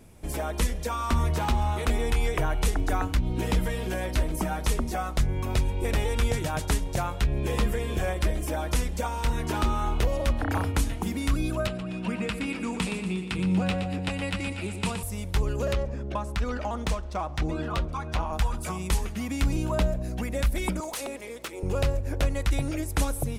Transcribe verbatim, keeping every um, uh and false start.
Ya chicha, ya, yene ya chicha, living legends ya chicha, yene ya chicha, living legends ya chicha, ya. Oh, ah, baby we way, we dey feel do anything way, anything is possible way, but still untouchable. Ah, see, baby we way, we dey feel do anything way, anything is possible.